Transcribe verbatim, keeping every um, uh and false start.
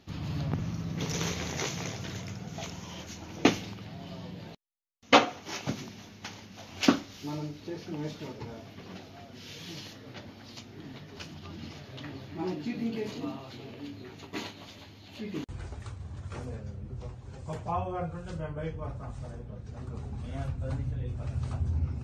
మనం చేసిన వేస్ట్ అవుతుంది మనం చీటింగ్ చేసి చీటింగ్ ఒక పావు గంట ఉంటే మేము బయటకు వస్తాం సార్ అయిపోతుంది